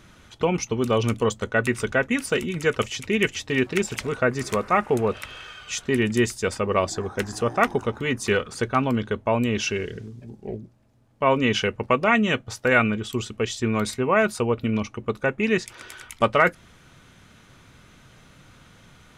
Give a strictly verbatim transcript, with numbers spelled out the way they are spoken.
в том, что вы должны просто копиться-копиться и где-то в четыре, в четыре тридцать выходить в атаку. Вот, четыре десять я собрался выходить в атаку. Как видите, с экономикой полнейший, полнейшее попадание. Постоянно ресурсы почти в ноль сливаются. Вот немножко подкопились. Потратить